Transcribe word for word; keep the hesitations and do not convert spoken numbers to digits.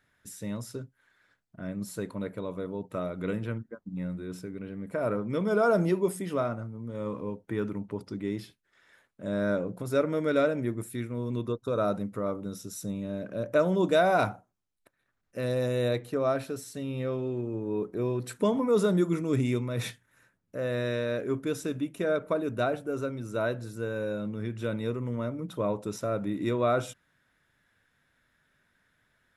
licença. Aí não sei quando é que ela vai voltar. Grande amiga minha, deve ser grande amiga. Cara, meu melhor amigo eu fiz lá, né? O meu- o Pedro, um português. É, eu considero meu melhor amigo, eu fiz no, no doutorado em Providence, assim. É, é, é um lugar é, que eu acho assim, eu, eu tipo, amo meus amigos no Rio, mas é, eu percebi que a qualidade das amizades é, no Rio de Janeiro não é muito alta, sabe? Eu acho